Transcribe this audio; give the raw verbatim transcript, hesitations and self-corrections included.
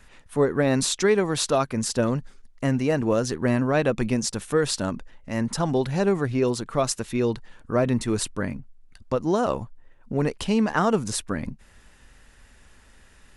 for it ran straight over stock and stone, and the end was it ran right up against a fir stump and tumbled head over heels across the field right into a spring. But lo, when it came out of the spring,